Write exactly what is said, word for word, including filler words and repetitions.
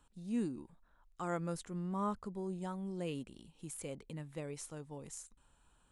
"You are a most remarkable young lady," he said in a very slow voice.